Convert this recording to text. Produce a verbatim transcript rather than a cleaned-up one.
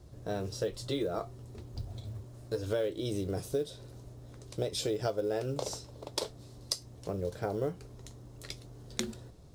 Um, so to do that, there's a very easy method. Make sure you have a lens on your camera.